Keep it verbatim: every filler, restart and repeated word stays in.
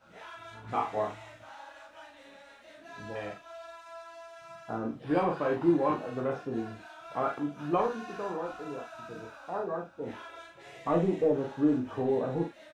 that one there. Um, to be honest, I do want the rest of these. Uh, a lot of people don't like them yet, because I like them. I think they look really cool. I think